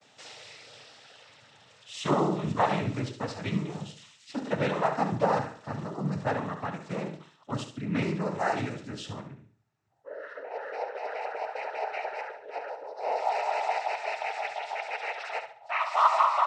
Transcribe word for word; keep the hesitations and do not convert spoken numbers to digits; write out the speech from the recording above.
Son valentes pasariños se atreveron a cantar cando comezaron a aparecer os primeiros raios de sol.